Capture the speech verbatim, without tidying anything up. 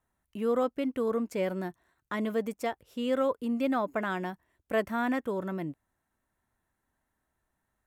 European ടൂറും ചേർന്ന് അനുവദിച്ച hero Indian ഓപ്പണാണ് പ്രധാന ടൂർണമെന്റ്.